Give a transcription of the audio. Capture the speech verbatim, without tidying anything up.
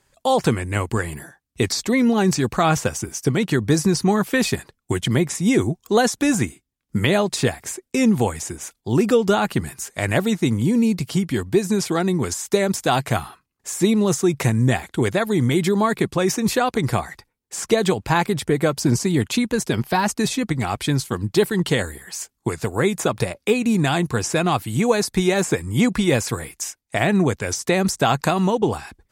Ultimate no-brainer. It streamlines your processes to make your business more efficient, which makes you less busy. Mail checks, invoices, legal documents, and everything you need to keep your business running with Stamps dot com. Seamlessly connect with every major marketplace and shopping cart. Schedule package pickups and see your cheapest and fastest shipping options from different carriers, with rates up to eighty-nine percent off U S P S and U P S rates. And with the Stamps dot com mobile app,